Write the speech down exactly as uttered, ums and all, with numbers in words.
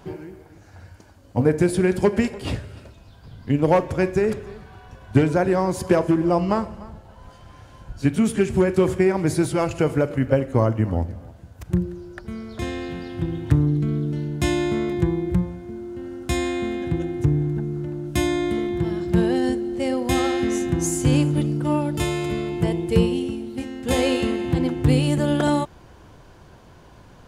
On était sous les tropiques, une retraitée, deux alliances perdues le lendemain. C'est tout ce que je pouvais t'offrir, mais ce soir je t'offre la plus belle chorale du monde.